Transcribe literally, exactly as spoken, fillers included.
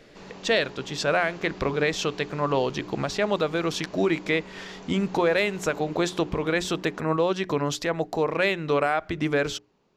Certo, ci sarà anche il progresso tecnologico, ma siamo davvero sicuri che in coerenza con questo progresso tecnologico non stiamo correndo rapidi verso